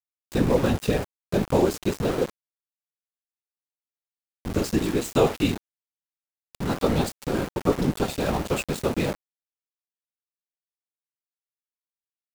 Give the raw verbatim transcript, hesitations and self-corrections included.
w tym momencie ten połysk jest nawet dosyć wysoki, natomiast po pewnym czasie on troszkę sobie